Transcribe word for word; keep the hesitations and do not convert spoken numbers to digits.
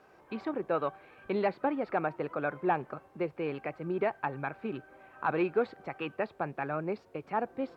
Y sobre todo, en las varias gamas del color blanco, desde el cachemira al marfil. Abrigos, chaquetas, pantalones, echarpes